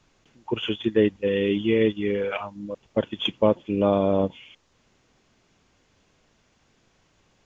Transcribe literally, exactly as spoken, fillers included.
În cursul zilei de ieri am participat la